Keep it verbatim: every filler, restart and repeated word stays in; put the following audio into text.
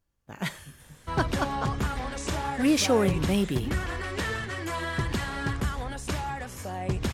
Reassuring maybe.